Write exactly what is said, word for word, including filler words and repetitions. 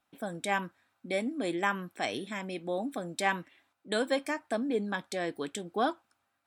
phần trăm đến mười lăm phẩy hai mươi bốn phần trăm đối với các tấm pin mặt trời của Trung Quốc.